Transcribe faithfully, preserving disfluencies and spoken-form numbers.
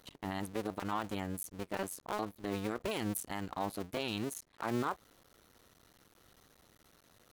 as big of an audience, because all of the Europeans and also Danes are not